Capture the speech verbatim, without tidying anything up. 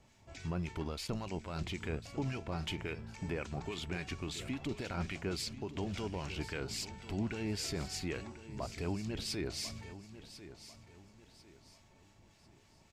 manipulação alopática, homeopática, dermocosméticos, fitoterápicas, odontológicas, pura essência. Batel e Mercês.